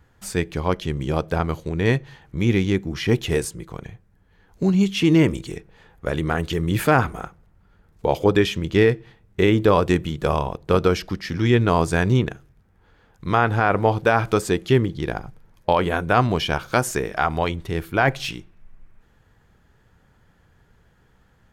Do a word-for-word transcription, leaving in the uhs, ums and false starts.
سکه ها که میاد دم خونه میره یه گوشه کز میکنه. اون هیچی نمیگه ولی من که میفهمم. با خودش میگه ای داده بیداد داداش کوچولوی نازنینم. من هر ماه ده تا سکه میگیرم. آیندم مشخصه، اما این تفلک چی؟